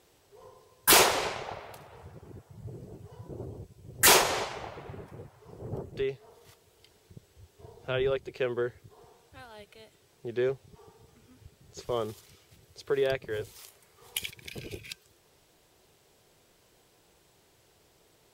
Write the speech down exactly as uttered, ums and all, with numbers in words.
D, how do you like the Kimber? I like it. You do? Mm-hmm. It's fun. It's pretty accurate.